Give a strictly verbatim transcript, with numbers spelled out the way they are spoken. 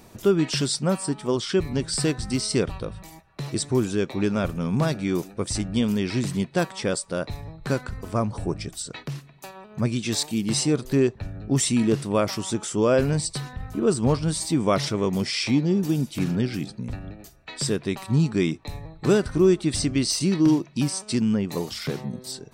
готовить шестнадцать волшебных секс-десертов, используя кулинарную магию в повседневной жизни так часто, как вам хочется. Магические десерты усилят вашу сексуальность и возможности вашего мужчины в интимной жизни. С этой книгой вы откроете в себе силу истинной волшебницы.